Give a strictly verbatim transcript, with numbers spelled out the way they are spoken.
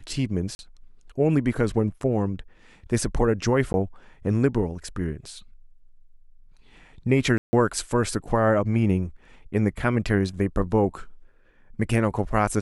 achievements only because when formed, they support a joyful and liberal experience. Nature's works first acquire a meaning in the commentaries they provoke mechanical processes